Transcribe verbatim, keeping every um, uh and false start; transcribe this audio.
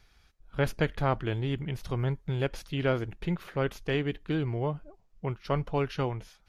Respektable Nebeninstrumenten-Lapsteeler sind Pink Floyds David Gilmour und John Paul Jones.